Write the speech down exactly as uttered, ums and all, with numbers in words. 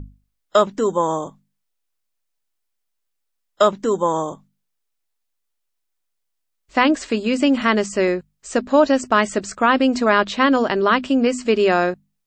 Obtuvo. Obtuvo. Thanks for using Hanasu. Support us by subscribing to our channel and liking this video.